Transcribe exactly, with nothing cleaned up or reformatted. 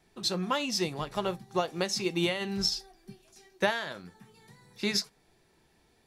Looks amazing, like kind of like messy at the ends. Damn. She's